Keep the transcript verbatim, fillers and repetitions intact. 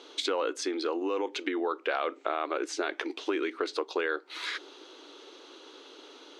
Still, it seems a little to be worked out. Um, it's not completely crystal clear.